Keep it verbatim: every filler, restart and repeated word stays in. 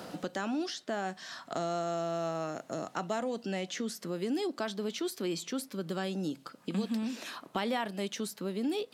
Потому что э, оборотное чувство вины, у каждого чувства есть чувство-двойник. И угу. вот полярное чувство вины